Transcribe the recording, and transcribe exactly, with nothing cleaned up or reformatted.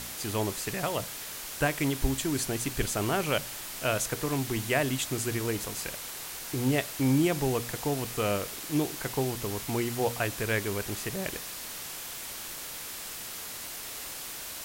сезонов сериала так и не получилось найти персонажа, э, с которым бы я лично зарелейтился. У меня не было какого-то, ну, какого-то вот моего альтер-эго в этом сериале.